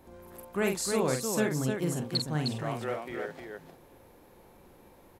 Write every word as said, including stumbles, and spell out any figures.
Greg's sword certainly isn't complaining. Stronger up here.